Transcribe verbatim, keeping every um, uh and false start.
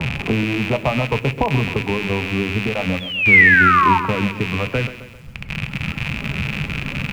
Dla pana to też powrót do, do wybierania w Koalicji Obywatelskiej.